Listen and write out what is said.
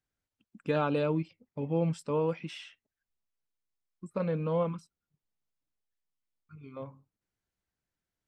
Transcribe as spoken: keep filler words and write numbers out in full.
جاي عليه أوي أو هو مستواه وحش، خصوصا إن هو مثلا. أيوه.